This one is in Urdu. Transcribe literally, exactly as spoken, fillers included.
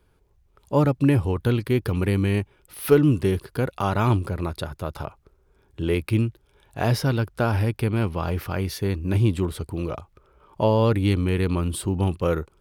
اور اپنے ہوٹل کے کمرے میں فلم دیکھ کر آرام کرنا چاہتا تھا، لیکن ایسا لگتا ہے کہ میں وائی فائی سے نہیں جڑ سکوں گا اور یہ میرے منصوبوں پر